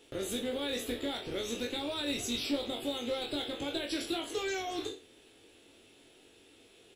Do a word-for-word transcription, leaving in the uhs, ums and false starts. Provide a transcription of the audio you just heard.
Разобивались-то как? Разатаковались. Еще одна фланговая атака. Подача штрафную.